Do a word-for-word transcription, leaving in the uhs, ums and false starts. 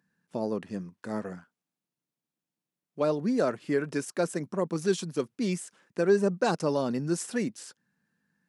followed him Gara. While we are here discussing propositions of peace, there is a battle on in the streets.